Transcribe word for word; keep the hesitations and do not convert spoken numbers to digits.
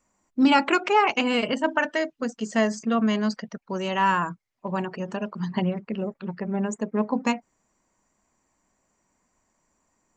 Mira, creo que eh, esa parte, pues quizás es lo menos que te pudiera, o bueno, que yo te recomendaría que lo, lo que menos te preocupe.